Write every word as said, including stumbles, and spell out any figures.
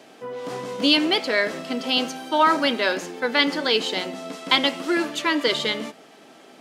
The emitter contains four windows for ventilation and a groove transition